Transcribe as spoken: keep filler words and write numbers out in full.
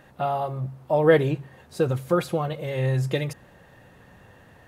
um, already. So the first one is getting